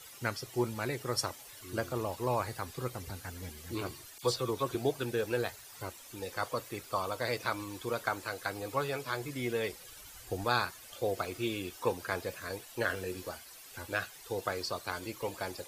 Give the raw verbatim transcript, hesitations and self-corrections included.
นามสกุลหมายเลขโทรศัพท์แล้วก็หลอกล่อให้ทำธุรกรรมทางการเงินนะครับบทสรุปก็คือมุกเดิมๆนั่นแหละครับนะครับก็ติดต่อแล้วก็ให้ทำธุรกรรมทางการเงินเพราะฉะนั้นทางที่ดีเลยผมว่าโทรไปที่กรมการจัดหางานเลยดีกว่านะโทรไปสอบถามที่กรมการจัด